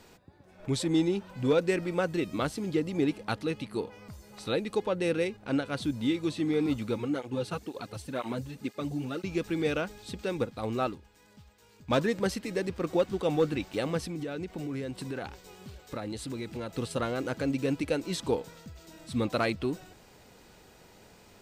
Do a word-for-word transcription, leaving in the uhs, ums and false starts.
Musim ini, dua derby Madrid masih menjadi milik Atletico. Selain di Copa del Rey, anak asuh Diego Simeone juga menang dua satu atas Real Madrid di panggung La Liga Primera September tahun lalu. Madrid masih tidak diperkuat Luka Modric yang masih menjalani pemulihan cedera. Perannya sebagai pengatur serangan akan digantikan Isco. Sementara itu,